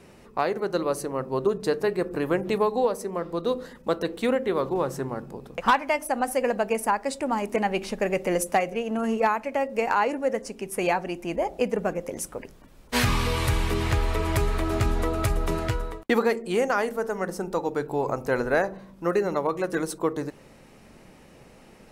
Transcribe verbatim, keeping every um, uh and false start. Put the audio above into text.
ಆಯುರ್ವೇದದಲ್ಲಿ ವಾಸಿ ಮಾಡಬಹುದು, ಜೊತೆಗೆ ಪ್ರಿವೆಂಟಿವ್ ಆಗೂ ವಾಸಿ ಮಾಡಬಹುದು ಮತ್ತೆ ಕ್ಯೂರೇಟಿವ್ ಆಗೂ ವಾಸಿ ಮಾಡಬಹುದು. ಹಾರ್ಟ್ ಅಟ್ಯಾಕ್ ಸಮಸ್ಯೆಗಳ ಬಗ್ಗೆ ಸಾಕಷ್ಟು ಮಾಹಿತಿನ ವೀಕ್ಷಕರಿಗೆ ತಿಳಿಸ್ತಾ ಇದ್ರಿ. ಇನ್ನು ಈ ಹಾರ್ಟ್ ಅಟ್ಯಾಕ್ ಗೆ ಆಯುರ್ವೇದ ಚಿಕಿತ್ಸೆ ಯಾವ ರೀತಿ ಇದೆ ಇದ್ರ ಬಗ್ಗೆ ತಿಳಿಸ್ಕೊಡಿ. ಇವಾಗ ಏನು ಆಯುರ್ವೇದ ಮೆಡಿಸಿನ್ ತಗೋಬೇಕು ಅಂತ ಹೇಳಿದ್ರೆ ನೋಡಿ, ನಾನು ಅವಾಗಲೇ ತಿಳಿಸ್ಕೊಟ್ಟಿದ್ದೀನಿ.